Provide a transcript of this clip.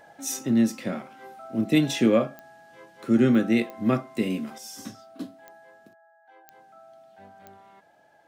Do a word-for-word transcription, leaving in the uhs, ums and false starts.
in his car. 運転手は車で待っています。